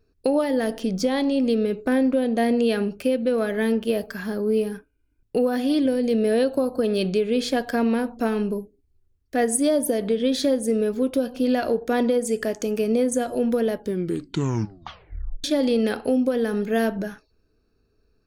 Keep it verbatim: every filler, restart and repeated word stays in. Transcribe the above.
Ua la kijani limepandwa ndani ya mkebe wa rangi ya kahawia. Ua hilo limewekwa kwenye dirisha kama pambo. Pazia za dirisha zimevutwa kila upande zikatengeneza umbo la pembe tatu. Dirisha lina umbo la mraba.